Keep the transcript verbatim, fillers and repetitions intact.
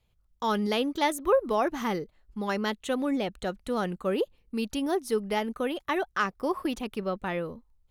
Online ক্লাছবোৰ বৰ ভাল। মই মাত্ৰ মোৰ লেপটপটো অন কৰি মিটিঙত যোগদান কৰি আৰু আকৌ শুই থাকিব পাৰোঁ।